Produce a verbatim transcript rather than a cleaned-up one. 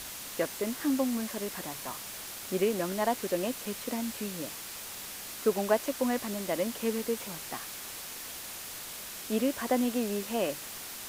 겹든 항복문서를 받아서 이를 명나라 조정에 제출한 뒤에 조공과 책봉을 받는다는 계획을 세웠다. 이를 받아내기 위해